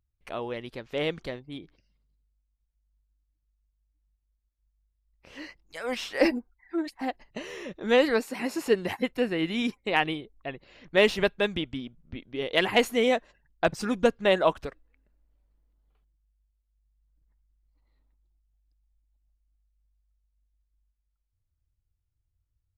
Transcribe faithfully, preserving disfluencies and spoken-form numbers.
او يعني كان فاهم كان في مش مش ه- ماشي، بس حاسس ان حته زي دي يعني يعني ماشي باتمان بي بي, بي, بي يعني حاسس ان هي ابسولوت باتمان اكتر.